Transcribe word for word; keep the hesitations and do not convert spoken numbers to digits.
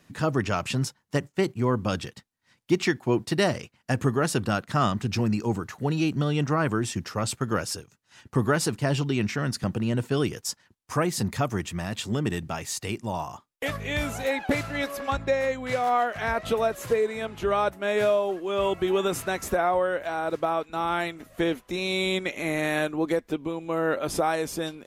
Coverage options that fit your budget. Get your quote today at Progressive dot com to join the over twenty-eight million drivers who trust Progressive. Progressive Casualty Insurance Company and Affiliates. Price and coverage match limited by state law. It is a Patriots Monday. We are at Gillette Stadium. Gerard Mayo will be with us next hour at about nine fifteen, and we'll get to Boomer Esiason